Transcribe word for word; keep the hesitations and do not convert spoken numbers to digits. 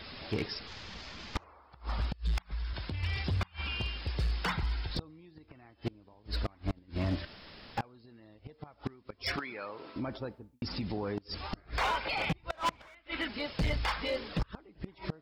gigs. So music and acting have always gone hand in hand. I was in a hip-hop group, a trio, much like the Beastie Boys. Okay, people don't dance, they just get this, this. How did Pitch Perfect